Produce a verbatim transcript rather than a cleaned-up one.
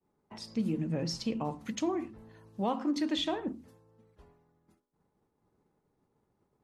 at the University of Pretoria. Welcome to the show.